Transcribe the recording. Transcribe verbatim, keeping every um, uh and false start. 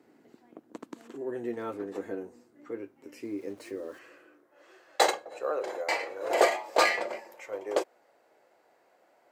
what we're going to do now is we're going to go ahead and put it, the tea into our jar that we got. You know, try and do it.